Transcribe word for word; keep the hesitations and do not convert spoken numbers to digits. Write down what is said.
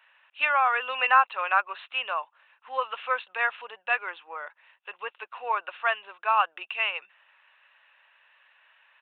Here are Illuminato and Agostino, who of the first barefooted beggars were, that with the cord the friends of God became.